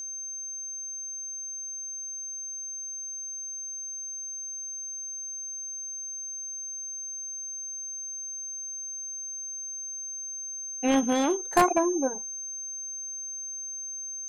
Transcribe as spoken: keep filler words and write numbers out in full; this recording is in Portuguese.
Uhum, caramba.